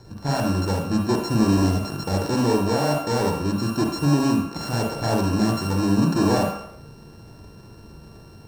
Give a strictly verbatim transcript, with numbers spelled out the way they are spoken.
Time is that we get too many matches. Like in the rap era, we just get too many high quality matches. I mean, you can rap